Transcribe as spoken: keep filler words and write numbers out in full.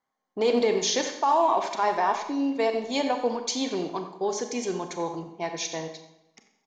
Neben dem Schiffbau auf drei Werften werden hier Lokomotiven und große Dieselmotoren hergestellt.